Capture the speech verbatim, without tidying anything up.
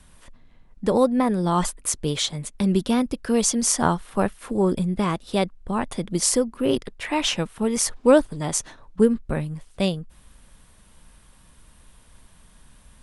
The old man lost its patience and began to curse himself for a fool in that he had parted with so great a treasure for this worthless, whimpering thing.